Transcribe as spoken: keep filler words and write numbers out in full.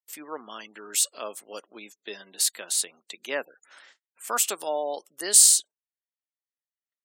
few reminders of what we've been discussing together. First of all, this